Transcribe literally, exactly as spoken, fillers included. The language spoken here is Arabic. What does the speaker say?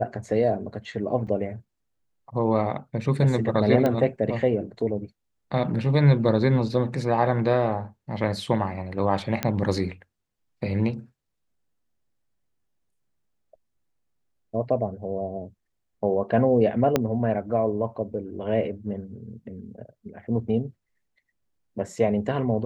لا كانت سيئة، ما كانتش الأفضل يعني. هو بشوف إن بس كانت البرازيل مليانة نتائج آه تاريخية البطولة دي. آه، بشوف إن البرازيل نظمت كأس العالم ده عشان السمعة، يعني اللي هو عشان إحنا البرازيل. فاهمني؟ اه طبعا، هو هو كانوا يأملوا إن هم يرجعوا اللقب الغائب من من من ألفين واثنين، بس يعني انتهى الموضوع